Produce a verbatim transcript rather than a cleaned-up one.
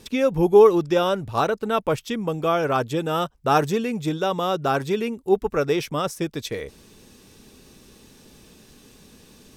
રાષ્ટ્રીય ભૂગોળ ઉદ્યાન ભારતના પશ્ચિમ બંગાળ રાજ્યના દાર્જિલિંગ જિલ્લામાં દાર્જિલિંગ ઉપપ્રદેશમાં સ્થિત છે.